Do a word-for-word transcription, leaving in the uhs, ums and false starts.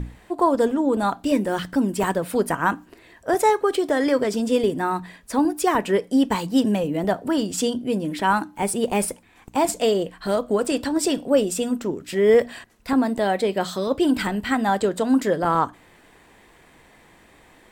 收购的路呢变得更加的复杂。而在过去的六个星期里呢，从价值一百亿美元的卫星运营商 S E S S A 和国际通信卫星组织，他们的这个合并谈判呢就终止了。